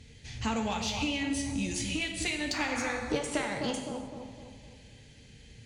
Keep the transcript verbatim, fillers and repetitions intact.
How to wash hands, use hand sanitizer. Yes, sir.